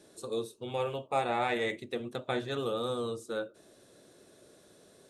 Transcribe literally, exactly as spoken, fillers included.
Eu, eu moro no Pará e aqui tem muita pagelança.